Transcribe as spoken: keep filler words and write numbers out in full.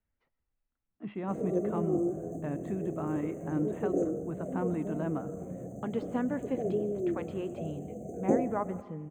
She asked me to come uh, to Dubai and help with a family dilemma. On December fifteenth, twenty eighteen, Mary Robinson